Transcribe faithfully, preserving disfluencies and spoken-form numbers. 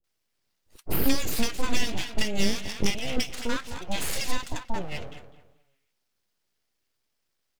Plus le tunnel d'Artagnan est limitrophe de six autres communes.